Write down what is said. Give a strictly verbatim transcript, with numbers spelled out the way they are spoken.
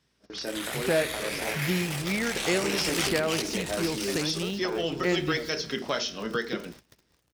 that the weird aliens in the galaxy feel samey. Yeah, well, really break, that's a good question. Let me break it up in